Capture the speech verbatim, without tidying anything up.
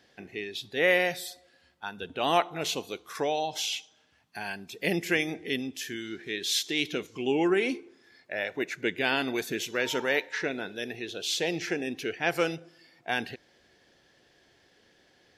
and his death and the darkness of the cross and entering into his state of glory, uh, which began with his resurrection and then his ascension into heaven and his